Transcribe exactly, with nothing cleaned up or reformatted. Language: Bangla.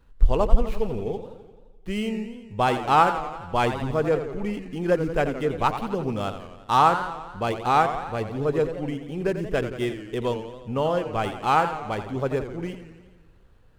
ফলাফল সমূহ তিন বাই আট বাই দু হাজার কুড়ি ইংরাজি তারিখের বাকি নমুনার আট বাই আট বাই দু হাজার কুড়ি ইংরাজি তারিখের এবং নয় বাই আট বাই দু হাজার কুড়ি